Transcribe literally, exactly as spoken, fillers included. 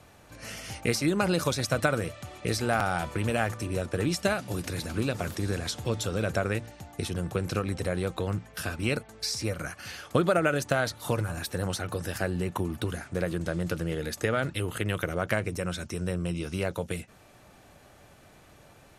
Eh, sin ir más lejos, esta tarde es la primera actividad prevista, hoy tres de abril, a partir de las ocho de la tarde. Es un encuentro literario con Javier Sierra. Hoy, para hablar de estas jornadas, tenemos al concejal de Cultura del Ayuntamiento de Miguel Esteban, Eugenio Caravaca, que ya nos atiende en Mediodía Cope.